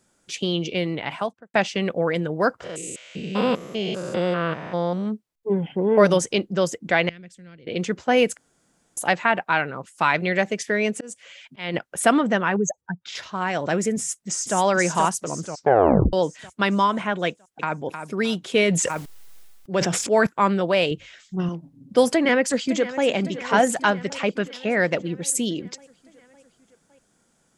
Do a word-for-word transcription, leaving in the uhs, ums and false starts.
change in a health profession or in the workplace, um, mm-hmm. or those in, those dynamics are not in interplay. It's I've had, I don't know, five near-death experiences, and some of them I was a child. I was in the Stollery Hospital. I'm so old. My mom had like uh, well, three kids uh, with a fourth on the way. Wow. Those dynamics are huge at play, and because of the type of care that we received,